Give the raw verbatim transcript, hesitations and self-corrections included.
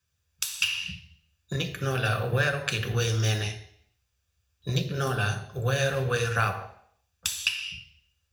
Nick Nola wero kit wer mene. Nick Nola wero wer rap.